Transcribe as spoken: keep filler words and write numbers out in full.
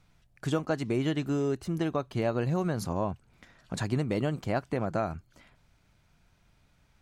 그전까지 메이저리그 팀들과 계약을 해오면서 자기는 매년 계약 때마다